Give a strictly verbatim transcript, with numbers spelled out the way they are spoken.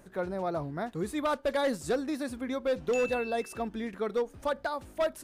करने वाला हूँ मैं। तो इसी बात पे गाइस जल्दी से इस वीडियो पे दो हजार लाइक्स कंप्लीट कर दो फटाफट।